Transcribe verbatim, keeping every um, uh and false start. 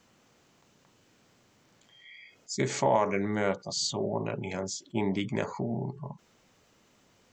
Se fadern möta sonen i hans indignation och